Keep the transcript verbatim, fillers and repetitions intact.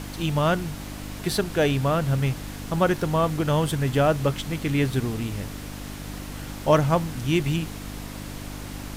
ईमान किस्म का ईमान हमें हमारे तमाम गुनाहों से निजात बख्शने के लिए ज़रूरी है। और हम ये भी